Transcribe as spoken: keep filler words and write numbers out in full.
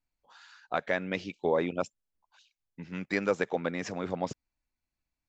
Acá en México hay unas ujú, tiendas de conveniencia muy famosas